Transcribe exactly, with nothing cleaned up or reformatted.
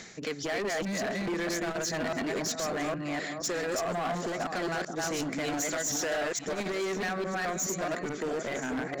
Ik heb juist die rustdagen en die ontspanning, zodat we het allemaal lekker kan laten bezinken. En straks, wie weet het nou met vakantie dan ook weer vol gaan.